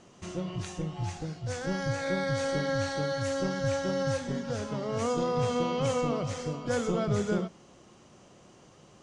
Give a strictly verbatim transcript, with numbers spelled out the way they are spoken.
Del